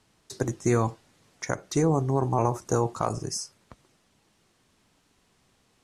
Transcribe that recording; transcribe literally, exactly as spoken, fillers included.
pri tio, ĉar tio nur malofte okazis.